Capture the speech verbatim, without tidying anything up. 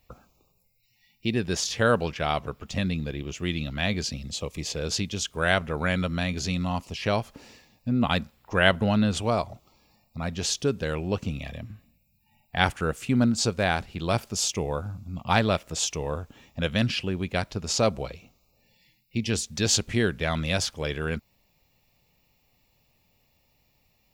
He did this terrible job of pretending that he was reading a magazine, Sophie says. He just grabbed a random magazine off the shelf, and I grabbed one as well. And I just stood there looking at him. After a few minutes of that, he left the store, and I left the store, and eventually we got to the subway. He just disappeared down the escalator, and